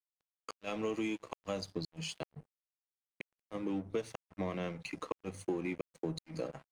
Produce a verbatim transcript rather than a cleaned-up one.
قلم را روی کاغذ گذاشتم. می‌خواستم به او بفهمانم که کار فوری و فوتی دارم.